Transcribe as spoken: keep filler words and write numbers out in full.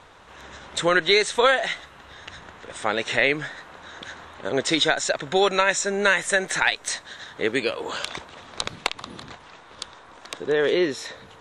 two hundred years for it, but it finally came. I'm going to teach you how to set up a board nice and nice and tight. Here we go. So there it is.